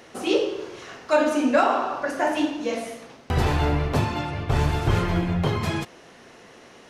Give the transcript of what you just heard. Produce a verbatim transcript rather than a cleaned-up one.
¿Sí? Com si no, però està sí, yes.